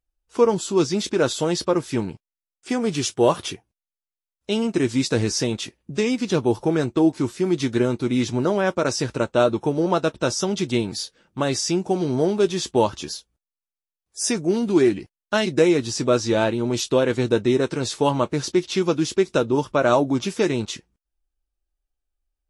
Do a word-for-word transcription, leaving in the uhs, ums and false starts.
foram suas inspirações para o filme. Filme de esporte? Em entrevista recente, David Harbour comentou que o filme de Gran Turismo não é para ser tratado como uma adaptação de games, mas sim como um longa de esportes. Segundo ele, a ideia de se basear em uma história verdadeira transforma a perspectiva do espectador para algo diferente.